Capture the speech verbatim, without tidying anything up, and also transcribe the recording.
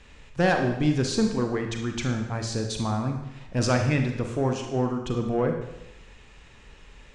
"That will be the simpler way to return," I said, smiling, as I handed the forged order to the boy.